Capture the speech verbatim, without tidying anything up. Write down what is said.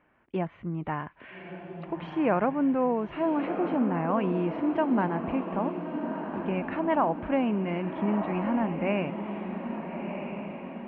이었습니다. 혹시 여러분도 사용을 해보셨나요? 이 순정 만화 필터? 이게 카메라 어플에 있는 기능 중에 하나인데